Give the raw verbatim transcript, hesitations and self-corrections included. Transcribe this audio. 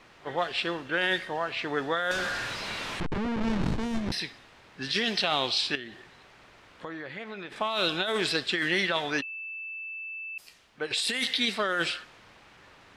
what she would drink or what she would wear. The Gentiles see. For your heavenly Father knows that you need all these. But seek ye first